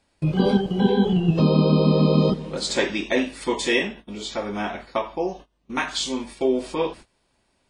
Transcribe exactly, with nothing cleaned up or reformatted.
Let's take the eight foot in and just have him out a couple. Maximum four foot.